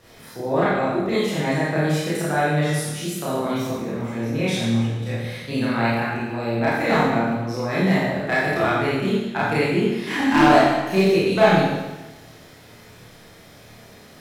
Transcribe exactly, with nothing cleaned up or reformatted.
Skôr, ale úplne čo je najzákladnejšie, keď sa bavíme, že sú čísla, lebo oni sú obidve možno aj zmiešať, môže byť, že niekto má aj kapitú aj bakteriálnu diagnózu, aj iné takéto updaty, upgrady, ale keď je iba my